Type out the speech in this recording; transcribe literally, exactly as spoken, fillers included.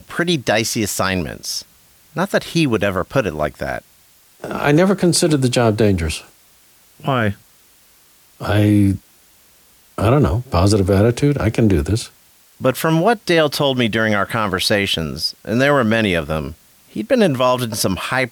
pretty dicey assignments. Not that he would ever put it like that. I never considered the job dangerous. Why? I... I don't know. Positive attitude. I can do this. But from what Dale told me during our conversations, and there were many of them, he'd been involved in some high